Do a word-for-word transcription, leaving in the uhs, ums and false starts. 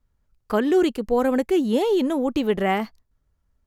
கல்லூரிக்கு போறவனுக்கு ஏன் இன்னும் ஊட்டி விடுற?